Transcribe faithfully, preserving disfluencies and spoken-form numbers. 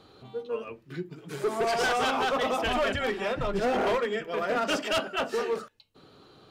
Uh-oh. Try doing it again. I'll just keep holding it while I ask.